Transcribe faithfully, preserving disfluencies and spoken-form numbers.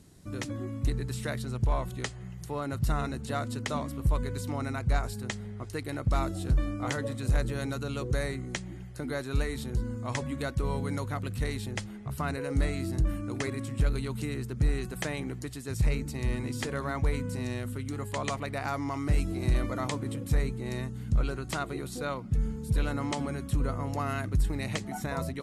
Get the distractions up off you. For enough time to jot your thoughts, but fuck it, this morning I got to. I'm thinking about you. I heard you just had you another little baby. Congratulations, I hope you got through it with no complications. I find it amazing, the way that you juggle your kids, the biz, the fame, the bitches that's hating. They sit around waiting for you to fall off like the album I'm making. But I hope that you're taking a little time for yourself. Still in a moment or two to unwind between the hectic sounds of your